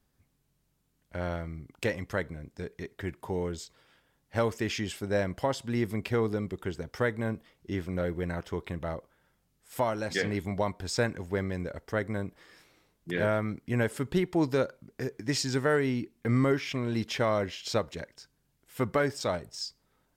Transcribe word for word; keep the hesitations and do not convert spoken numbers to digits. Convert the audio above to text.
um, getting pregnant, that it could cause health issues for them, possibly even kill them because they're pregnant, even though we're now talking about far less yeah. than even one percent of women that are pregnant. Yeah. Um, you know, for people that uh, this is a very emotionally charged subject for both sides.